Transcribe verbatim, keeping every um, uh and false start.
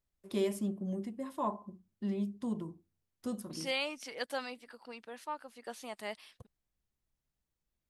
Fiquei assim, com muito hiperfoco. Li tudo. Tudo sobre isso. Gente, eu também fico com hiperfoco, eu fico assim até.